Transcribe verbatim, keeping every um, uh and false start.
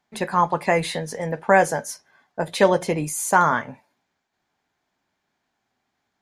to complications in the presence of Chilatides' sign.